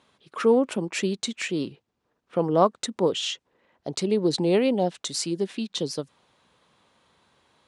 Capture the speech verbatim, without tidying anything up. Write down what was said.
He crawled from tree to tree, from log to bush, until he was near enough to see the features of